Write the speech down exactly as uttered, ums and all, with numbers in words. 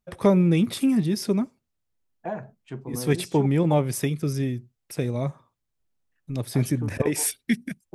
época nem tinha disso, né? É, tipo, não Isso foi tipo existia um. mil e novecentos e, sei lá, Acho que o jogo. novecentos e dez.